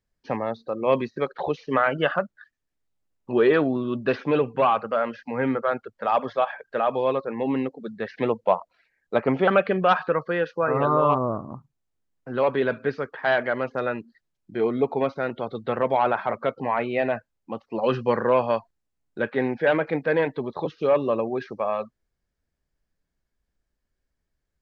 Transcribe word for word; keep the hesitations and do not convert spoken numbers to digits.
سامع يا اسطى، اللي هو بيسيبك تخش مع اي حد وايه وتدشملوا في بعض بقى، مش مهم بقى انتوا بتلعبوا صح بتلعبوا غلط، المهم انكم بتدشملوا في بعض. لكن في اماكن بقى احترافيه شويه، اللي هو اه. اللي هو بيلبسك حاجه مثلا، بيقول لكم مثلا انتوا هتتدربوا على حركات معينه ما تطلعوش براها. لكن في اماكن تانية انتوا بتخشوا يلا لوشوا بقى.